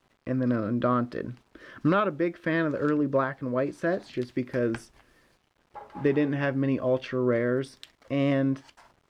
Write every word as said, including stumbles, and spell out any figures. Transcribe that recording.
and then an Undaunted. I'm not a big fan of the early black and white sets just because they didn't have many ultra rares, and